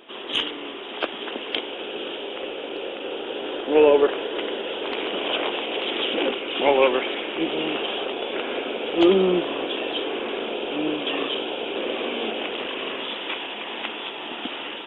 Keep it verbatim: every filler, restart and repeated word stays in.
Roll over. Roll over.